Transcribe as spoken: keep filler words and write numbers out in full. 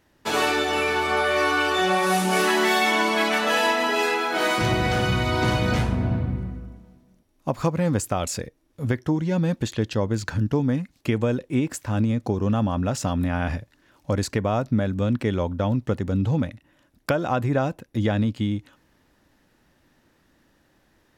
अब खबरें विस्तार से। विक्टोरिया में पिछले चौबीस घंटों में केवल एक स्थानीय कोरोना मामला सामने आया है और इसके बाद मेलबर्न के लॉकडाउन प्रतिबंधों में कल आधी रात यानी कि